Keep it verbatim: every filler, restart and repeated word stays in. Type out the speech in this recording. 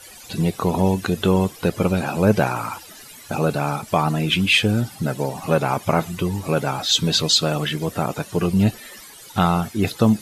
někoho, kdo teprve hledá. Hledá Pána Ježíše, nebo hledá pravdu, hledá smysl svého života a tak podobně. A je v tom